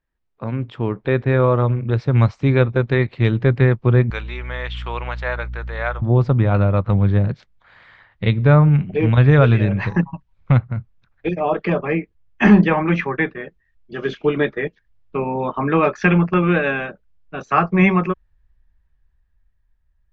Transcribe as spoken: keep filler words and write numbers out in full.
हम छोटे थे और हम जैसे मस्ती करते थे, खेलते थे, पूरे गली में शोर मचाए रखते थे यार, वो सब याद आ रहा था मुझे आज। एकदम अरे मजे बिल्कुल वाले दिन थे। यार। अरे और क्या भाई। जब हम लोग छोटे थे, जब स्कूल में थे, तो हम लोग अक्सर मतलब अ, साथ में ही मतलब